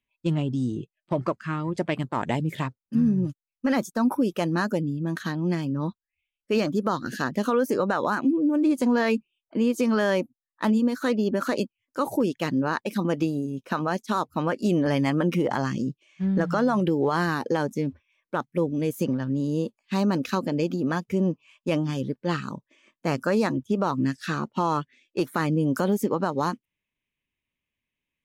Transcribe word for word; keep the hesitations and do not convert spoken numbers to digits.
ยังไงดีผมกับเขาจะไปกันต่อได้ไหมครับอืมมันอาจจะต้องคุยกันมากกว่านี้บางครั้งนายเนาะคืออย่างที่บอกอะค่ะถ้าเขารู้สึกว่าแบบว่านู่นดีจังเลยอันนี้จริงเลยอันนี้ไม่ค่อยดีไม่ค่อยก็คุยกันว่าไอ้คำว่าดีคำว่าชอบคำว่าอินอะไรนั้นมันคืออะไรแล้วก็ลองดูว่าเราจะปรับปรุงในสิ่งเหล่านี้ให้มันเข้ากันได้ดีมากขึ้นยังไงหรือเปล่าแต่ก็อย่างที่บอกนะคะพออีกฝ่ายหนึ่งก็รู้สึกว่าแบบว่า